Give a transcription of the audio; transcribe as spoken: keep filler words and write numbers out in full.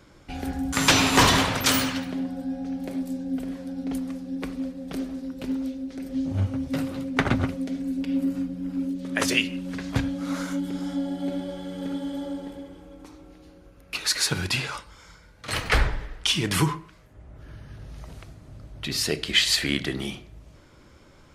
Vas-y. Qu'est-ce que ça veut dire? Qui êtes-vous? Tu sais qui je suis, Denis.